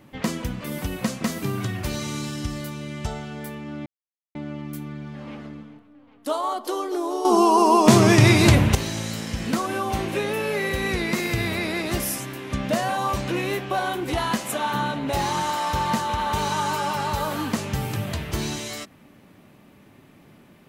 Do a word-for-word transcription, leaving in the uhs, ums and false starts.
Totul lui nu-i un vis de o clipă-n viața mea.